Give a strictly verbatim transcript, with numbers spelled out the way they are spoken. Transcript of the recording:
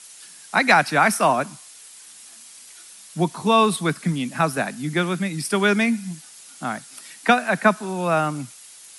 I got you. I saw it. We'll close with communion. How's that? You good with me? You still with me? All right. A couple... Um,